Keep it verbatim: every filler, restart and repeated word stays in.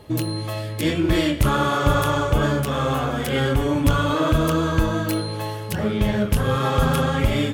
എന്റെ പാപഭാരവുമായി വല്ലഭായ